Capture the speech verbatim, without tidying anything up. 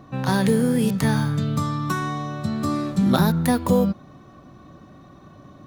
歩いたまたこ